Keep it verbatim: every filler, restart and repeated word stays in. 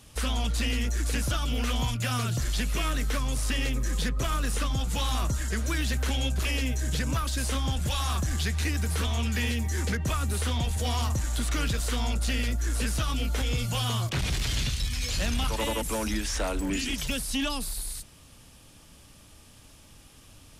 Santé, c'est ça mon langage. J'ai pas les consignes, j'ai parlé sans voix. Et oui j'ai compris, j'ai marché sans voix. J'écris de grandes lignes, mais pas de sang-froid. Tout ce que j'ai ressenti, c'est ça mon combat. M A S, banlieue sale musique de silence.